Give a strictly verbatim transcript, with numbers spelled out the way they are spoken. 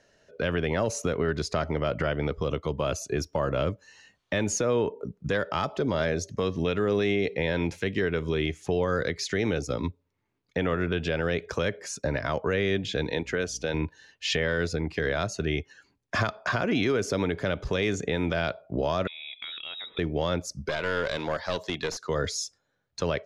everything else that we were just talking about driving the political bus is part of. And so they're optimized both literally and figuratively for extremism in order to generate clicks and outrage and interest and shares and curiosity. How how do you, as someone who kind of plays in that water, wants better and more healthy discourse to like